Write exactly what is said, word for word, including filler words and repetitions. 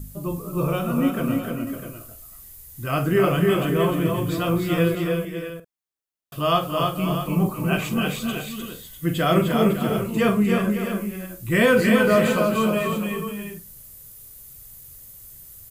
दोहराना नहीं करना। दादरी और अन्य जगहों में हिंसा हुई है, प्रमुख नेशनलिस्ट विचारकों की हत्या हुई है, गैर जिम्मेदार शब्दों ने